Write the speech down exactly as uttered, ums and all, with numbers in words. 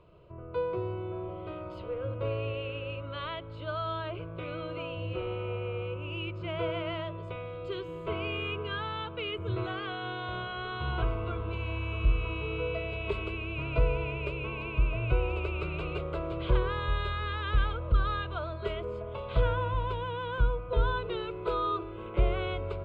'Twill be my joy through the ages to sing of his love for me. How marvelous, how wonderful and